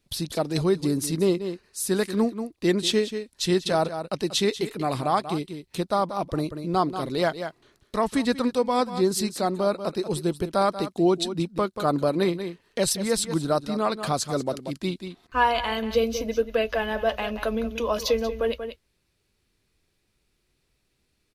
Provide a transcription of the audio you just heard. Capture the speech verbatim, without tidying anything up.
ਵਾਪਸੀ ਕਰਦੇ ਹੋਏ ਜੇਐਨਸੀ ਨੇ ਸਿਲਕ ਨੂੰ ਤਿੰਨ ਛੇ, ਛੇ ਚਾਰ ਅਤੇ ਛੇ ਇੱਕ ਨਾਲ ਹਰਾ ਕੇ ਖਿਤਾਬ ਆਪਣੇ ਨਾਮ ਕਰ ਲਿਆ। ਟਰਾਫੀ ਜਿੱਤਣ ਤੋਂ ਬਾਅਦ ਜੇਐਨਸੀ ਕਾਨਬਰ ਅਤੇ ਉਸਦੇ ਪਿਤਾ ਤੇ ਕੋਚ ਦੀਪਕ ਕਾਨਬਰ ਨੇ S B S ਗੁਜਰਾਤੀ ਨਾਲ ਖਾਸ ਗੱਲਬਾਤ ਕੀਤੀ। Hi, I am Jansi Deepak Bhai Kanabar. I am coming to Australian Open